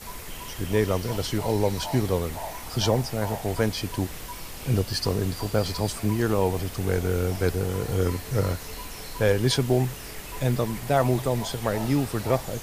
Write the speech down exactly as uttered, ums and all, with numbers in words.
stuurt Nederland en daar sturen alle landen sturen dan een gezant naar een conventie toe. En dat is dan in volgens mij als het Hans van Mierlo was het toen bij de, bij de uh, uh, bij Lissabon. En dan, daar moet dan zeg maar een nieuw verdrag uit